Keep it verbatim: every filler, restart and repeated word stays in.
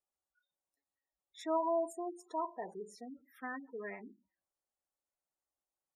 Show also top assistant Frank Wren